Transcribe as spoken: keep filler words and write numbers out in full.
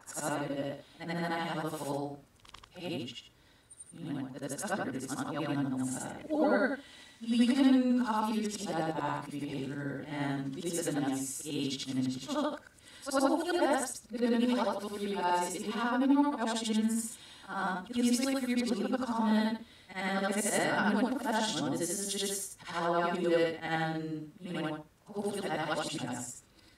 side of it, and then I have a full page, you know, that's covered, it's not the unknown side. Or you can copy your tea out of the back of your paper, and this is a nice aged vintage book. So hopefully that's going to be helpful for you guys. If you have any more questions, um, please feel free to leave a comment. And like I said, I'm no professional. This is just how I do it, and you know, hopefully that helps you guys.